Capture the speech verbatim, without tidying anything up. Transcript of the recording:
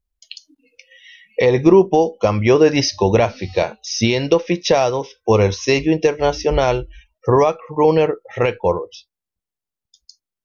El grupo cambió de discográfica, siendo fichados por el sello internacional Roadrunner Records.